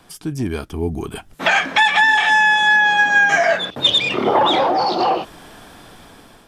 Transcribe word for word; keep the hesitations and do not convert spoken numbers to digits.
девяносто девятого года.